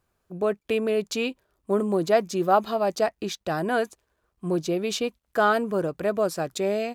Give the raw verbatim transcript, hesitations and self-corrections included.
बडटी मेळची म्हूण म्हज्या जिवाभावाच्या इश्टानच म्हजेविशीं कान भरप रे बॉसाचे?